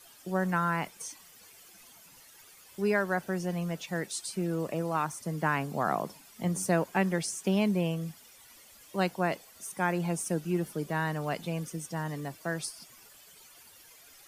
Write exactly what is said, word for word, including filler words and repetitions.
we're not, we are representing the church to a lost and dying world. And so understanding, like what Scotty has so beautifully done and what James has done in the first